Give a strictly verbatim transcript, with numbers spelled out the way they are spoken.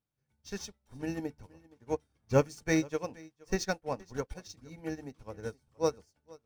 칠십구 밀리미터가, 그리고 저비스 베이 지역은 세 시간 동안 무려 팔십이 밀리미터가 내려 쏟아졌습니다.